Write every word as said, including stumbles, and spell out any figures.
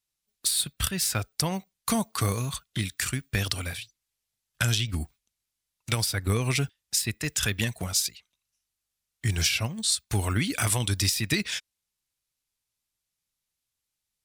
se pressa tant qu'encore il crut perdre la vie. Un gigot, dans sa gorge, s'était très bien coincé. Une chance pour lui, avant de décéder,